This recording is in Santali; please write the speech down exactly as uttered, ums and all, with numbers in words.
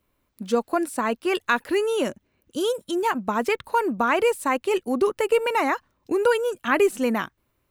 ᱡᱚᱠᱷᱚᱱ ᱥᱟᱭᱠᱮᱞ ᱟᱹᱠᱷᱨᱤᱧᱤᱭᱟᱹ ᱤᱧ ᱤᱧᱟᱹᱜ ᱵᱟᱡᱮᱴ ᱠᱷᱚᱱ ᱵᱟᱭᱨᱮ ᱥᱟᱭᱠᱮᱞ ᱩᱫᱩᱜ ᱛᱮᱜᱮ ᱢᱮᱱᱟᱭᱟ ᱩᱱᱫᱚ ᱤᱧᱤᱧ ᱟᱹᱲᱤᱥ ᱞᱮᱱᱟ ᱾